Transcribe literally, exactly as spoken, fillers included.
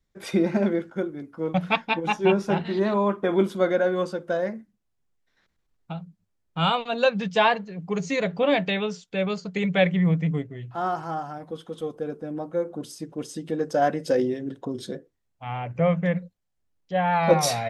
सकती है, बिल्कुल बिल्कुल। कुर्सी हो सकती है, वो टेबल्स वगैरह भी हो सकता है। हाँ हाँ, मतलब जो चार कुर्सी रखो ना, टेबल्स टेबल्स तो तीन पैर की भी होती कोई कोई। हाँ हाँ हाँ, कुछ कुछ होते रहते हैं, मगर कुर्सी कुर्सी के लिए चार ही चाहिए, बिल्कुल से। हाँ तो फिर क्या अच्छा। भाई।